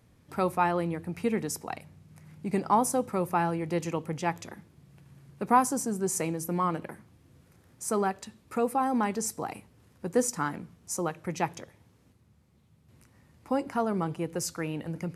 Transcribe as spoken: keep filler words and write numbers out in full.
profiling your computer display. You can also profile your digital projector. The process is the same as the monitor. Select Profile My Display, but this time select Projector. Point ColorMonkey at the screen and the computer